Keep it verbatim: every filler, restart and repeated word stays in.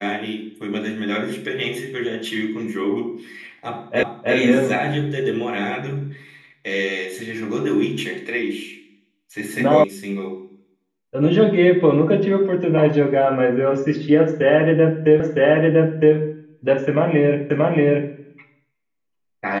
e foi uma das melhores experiências que eu já tive com o jogo. A- É, é mesmo. Apesar de eu ter demorado, é, você já jogou The Witcher três? Você chegou Não, em single? eu não joguei, pô, nunca tive a oportunidade de jogar, mas eu assisti a série, deve ter, série deve ter, deve ser maneiro, ser maneiro.